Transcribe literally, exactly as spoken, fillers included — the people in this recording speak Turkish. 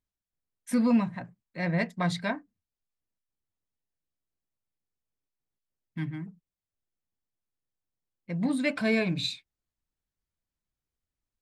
Sıvı mı? Ha, evet. Başka? Hı hı. E, buz ve kayaymış.